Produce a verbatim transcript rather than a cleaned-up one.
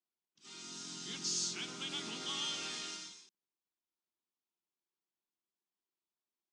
It's Saturday Night Live.